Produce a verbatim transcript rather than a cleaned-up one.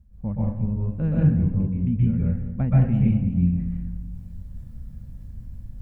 For example, a little bit bigger by changing